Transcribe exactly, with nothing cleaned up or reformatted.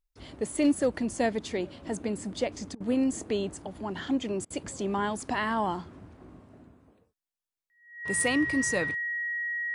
The Sinsel Conservatory has been subjected to wind speeds of one hundred sixty miles per hour. The same conservatory